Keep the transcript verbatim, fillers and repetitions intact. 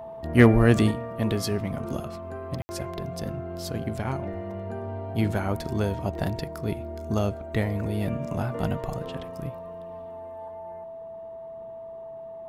You're worthy and deserving of love and acceptance, and so you vow. You vow to live authentically, love daringly, and laugh unapologetically.